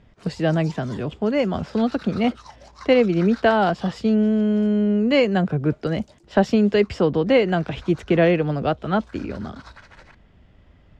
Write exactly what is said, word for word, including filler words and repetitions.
吉田凪さんの情報で、まあその時にね、テレビで見た写真でなんかグッとね、写真とエピソードでなんか引きつけられるものがあったなっていうような